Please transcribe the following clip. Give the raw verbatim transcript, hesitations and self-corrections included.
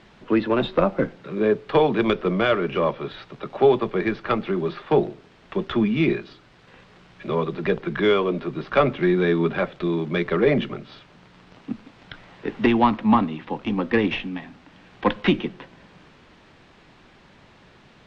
The police want to stop her. They told him at the marriage office that the quota for his country was full for two years. In order to get the girl into this country, they would have to make arrangements. They want money for immigration, man. For ticket.